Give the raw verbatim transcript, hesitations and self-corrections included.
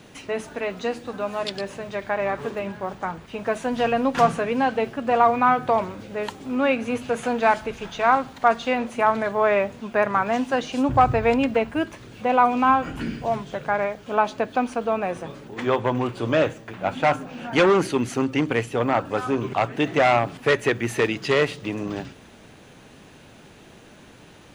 despre gestul donării de sânge, care e atât de important, fiindcă sângele nu poate să vină decât de la un alt om. Deci nu există sânge artificial, pacienții au nevoie în permanență și nu poate veni decât de la un alt om pe care îl așteptăm să doneze. Eu vă mulțumesc. Așa, eu însumi sunt impresionat văzând atâtea fețe bisericești din